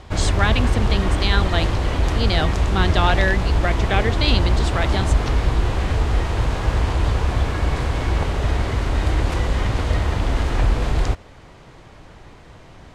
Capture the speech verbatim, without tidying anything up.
Just writing some things down, like, you know, my daughter, you write your daughter's name and just write down some.